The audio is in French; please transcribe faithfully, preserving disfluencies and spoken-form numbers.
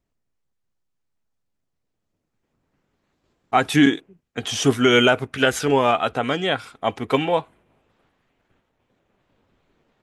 Ah, tu, tu sauves le- la population à, à ta manière, un peu comme moi.